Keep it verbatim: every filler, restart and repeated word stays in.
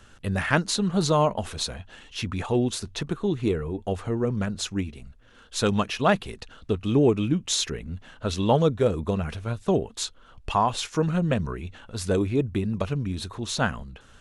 In The Handsome Hussar Officer, she beholds the typical hero of her romance reading, so much like it that Lord Lutestring has long ago gone out of her thoughts, passed from her memory as though he had been but a musical sound.